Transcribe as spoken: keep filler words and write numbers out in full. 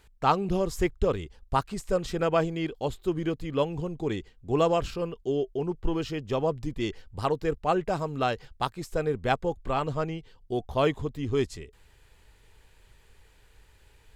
তাংধর সেক্টরে পাকিস্তান সেনাবাহিনীর অস্ত্রবিরতি লঙ্ঘন করে গোলাবর্ষণ ও অনুপ্রবেশের জবাব দিতে ভারতের পাল্টা হামলায় পাকিস্তানের ব্যাপক প্রাণহানি ও ক্ষয়ক্ষতি হয়েছে